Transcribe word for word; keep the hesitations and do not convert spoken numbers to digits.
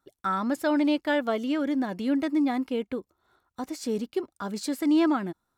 ആമസോണിനേക്കാൾ വലിയ ഒരു നദിയുണ്ടെന്ന് ഞാൻ കേട്ടു. അത് ശരിക്കും അവിശ്വസനീയമാണ്!